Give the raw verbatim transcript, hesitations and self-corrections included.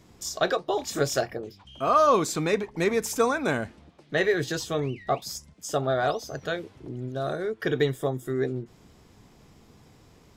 I got bolts for a second. Oh, so maybe maybe it's still in there. Maybe it was just from up somewhere else. I don't know. Could have been from through in.